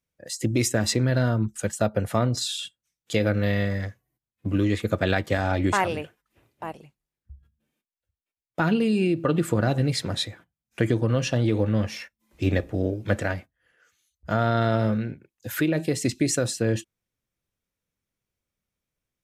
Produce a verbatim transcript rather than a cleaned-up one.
Στην πίστα σήμερα Verstappen fans και έγανε μπλούζες και καπελάκια Lewis Πάλι, Hamilton. πάλι. Πάλι πρώτη φορά δεν έχει σημασία. Το γεγονός σαν γεγονός είναι που μετράει. Α, φύλακες της πίστας